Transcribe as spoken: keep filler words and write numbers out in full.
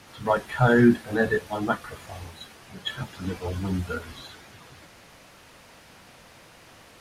to write code and edit my macro files, which have to live on Windows.